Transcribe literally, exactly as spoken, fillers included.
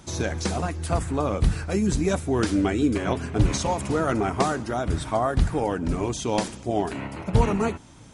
Sex. I like tough love. I use the F word in my email, and the software on my hard drive is hardcore, no soft porn. I bought a mic.